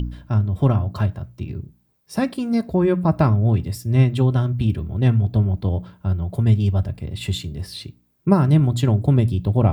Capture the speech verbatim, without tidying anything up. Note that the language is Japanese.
あの、ホラーを描いたっていう。最近ね、こういうパターン多いですね。ジョーダン・ピールもね、もともと、あの、コメディ畑出身ですし。まあね、もちろんコメディとホラー